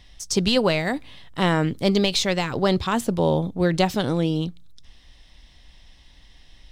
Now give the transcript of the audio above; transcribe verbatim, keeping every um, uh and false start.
to be aware um, and to make sure that when possible, we're definitely